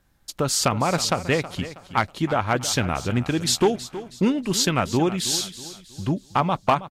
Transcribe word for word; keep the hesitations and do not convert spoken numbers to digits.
Samara Sadek, aqui da Rádio Senado. Ela entrevistou um dos senadores do Amapá.